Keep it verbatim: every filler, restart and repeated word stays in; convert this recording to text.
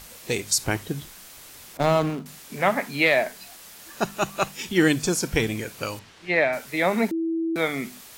they expected? Um, not yet. You're anticipating it, though. Yeah, the only um,